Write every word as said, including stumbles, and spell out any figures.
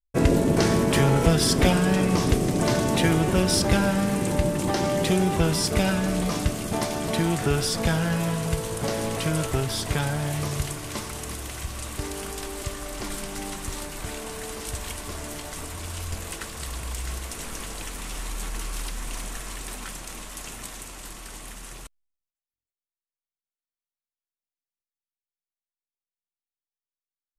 To the sky, to the sky, to the sky, to the sky, to the sky.